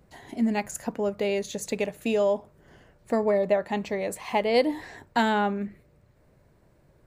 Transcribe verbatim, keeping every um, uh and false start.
in the next couple of days just to get a feel for where their country is headed. Um,